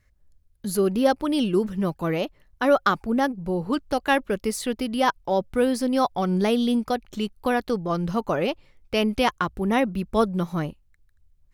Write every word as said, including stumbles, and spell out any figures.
যদি আপুনি লোভ নকৰে আৰু আপোনাক বহুত টকাৰ প্ৰতিশ্ৰুতি দিয়া অপ্ৰয়োজনীয় অনলাইন লিংকত ক্লিক কৰাটো বন্ধ কৰে তেন্তে আপোনাৰ বিপদ নহয়।